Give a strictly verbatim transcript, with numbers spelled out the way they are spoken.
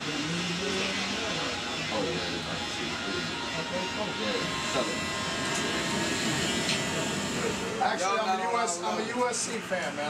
Oh, yeah, I can see it. Yeah, Actually, I'm a U S I'm a U S C fan, man.